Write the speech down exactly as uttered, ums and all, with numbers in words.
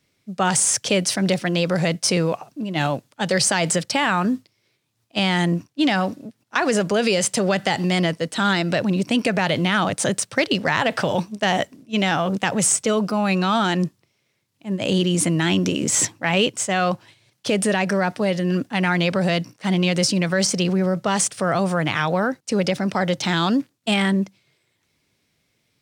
bus kids from different neighborhood to, you know, other sides of town. And, you know, I was oblivious to what that meant at the time. But when you think about it now, it's it's pretty radical that, you know, that was still going on in the eighties and nineties, right? So kids that I grew up with in, in our neighborhood, kind of near this university, we were bused for over an hour to a different part of town. And